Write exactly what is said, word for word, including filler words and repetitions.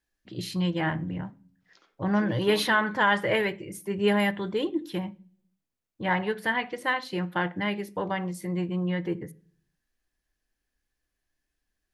İşine gelmiyor. Onun Çünkü yaşam tarzı, evet, istediği hayat o değil ki. Yani yoksa herkes her şeyin farkında. Herkes babaannesini de dinliyor dedi.